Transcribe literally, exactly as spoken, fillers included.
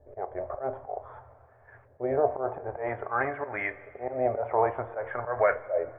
Champion principles. Please refer to today's earnings release in the Investor Relations section of our website